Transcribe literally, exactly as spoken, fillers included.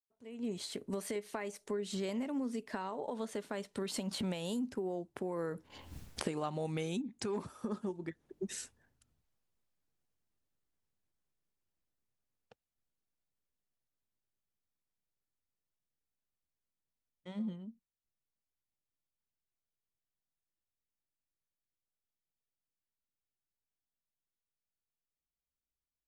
Playlist, você faz por gênero musical ou você faz por sentimento ou por, sei lá, momento? Lugares. Uhum.